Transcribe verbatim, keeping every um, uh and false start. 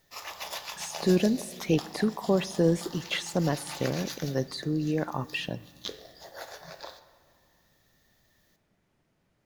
Students take two courses each semester in the two-year option.